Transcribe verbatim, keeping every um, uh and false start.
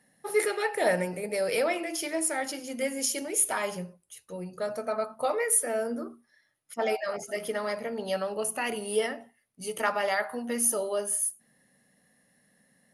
fica bacana, entendeu? Eu ainda tive a sorte de desistir no estágio. Tipo, enquanto eu estava começando, falei: "Não, isso daqui não é para mim. Eu não gostaria de trabalhar com pessoas